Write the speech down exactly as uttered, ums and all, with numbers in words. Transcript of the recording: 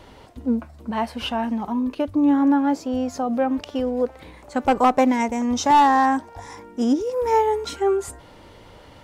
baso siya, no? Ang cute niya, mga sis. Sobrang cute. So, pag open natin siya, eh, meron siyang